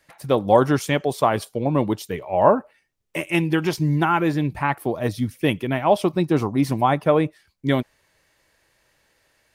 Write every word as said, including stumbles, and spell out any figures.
to the larger sample size form in which they are, and they're just not as impactful as you think. And I also think there's a reason why, Kelly, you know,